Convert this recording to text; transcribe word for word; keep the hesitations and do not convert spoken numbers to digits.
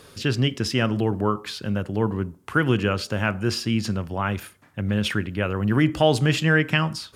It's just neat to see how the Lord works and that the Lord would privilege us to have this season of life and ministry together. When you read Paul's missionary accounts,